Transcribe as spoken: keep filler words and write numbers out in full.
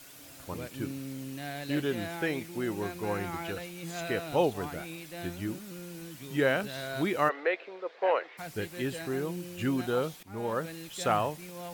twenty-two. You didn't think we were going to just skip over that, did you? Yes, we are making the point that Israel, Judah, north, south,